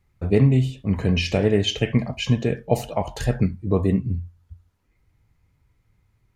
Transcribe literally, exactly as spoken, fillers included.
wendig und können steile Streckenabschnitte, oft auch Treppen, überwinden.